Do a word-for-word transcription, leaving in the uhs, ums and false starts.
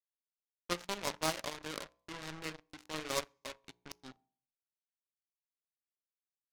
Perform a buy order of two hundred people lots of equity.